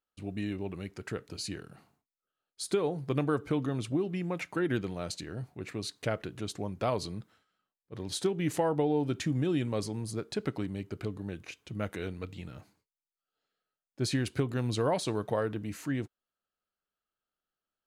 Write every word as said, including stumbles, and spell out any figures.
will be able to make the trip this year. Still, the number of pilgrims will be much greater than last year, which was capped at just one thousand, but it'll still be far below the two million Muslims that typically make the pilgrimage to Mecca and Medina. This year's pilgrims are also required to be free of